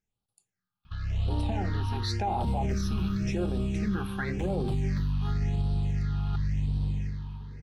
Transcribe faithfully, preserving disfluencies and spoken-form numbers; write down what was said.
The town is a stop on the C. German Timber Frame Road.